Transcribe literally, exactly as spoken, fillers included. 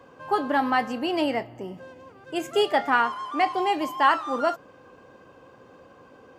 खुद ब्रह्मा जी भी नहीं रखते। इसकी कथा मैं तुम्हें विस्तार पूर्वक